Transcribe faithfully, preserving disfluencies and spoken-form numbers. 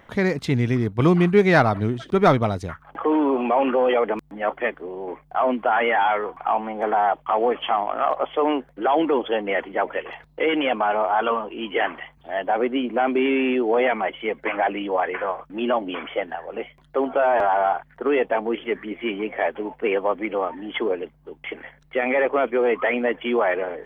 ခဲ့တဲ့အခြေအနေလေးတွေဘယ်လိုမြင်တွေ့ခဲ့ရတာမျိုးပြောပြပေးပါလားဆရာခုမောင်တော်ရောက်တဲ့မြောက်ဖက်ကိုအောင်သားရတို့အောင်မင်္ဂလာအဝတ်ချောင်းအဆုံးလောင်းတုံဆွဲနေရာတိရောက်ခဲ့တယ်အဲ့ဒီနေရာမှာတော့အားလုံးအေးချမ်းတယ်အဲဒါပေမဲ့လမ်းဘေးဝဲရမှာရှိတဲ့ဘင်္ဂါလီရွာတွေတော့မီးလောင်ပြင်ဖြစ်နေတာဗောလေသုံးသားရကသူတို့ရဲ့တန်ဖိုးရှိတဲ့ပစ္စည်းရိတ်ခါသူသေသွားပြီးတော့မီးရှို့ရလို့ဖြစ်တယ်ကြံခဲ့တဲ့ခုနပြောခဲ့တဲ့တိုင်းသားကြီးဝါရတော့